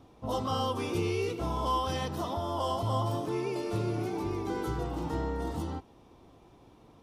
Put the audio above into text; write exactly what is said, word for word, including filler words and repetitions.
Oma we go echo